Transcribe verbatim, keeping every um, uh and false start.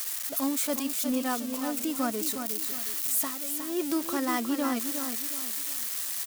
औषधि किनेर गल्ती गरेछु। साह्रै दुःख लागिरहेको।